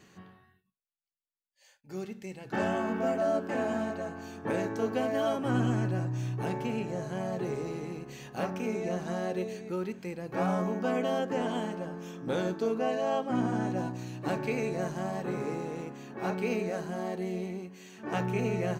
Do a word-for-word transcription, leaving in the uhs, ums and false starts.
गोरी तेरा गाँव बड़ा प्यारा, मैं तो गया मारा, आके यहाँ रे, आके यहाँ रे। गोरी तेरा गाँव बड़ा प्यारा, मैं तो गया मारा, आके यहाँ रे, आके यहाँ रे, आके यहाँ।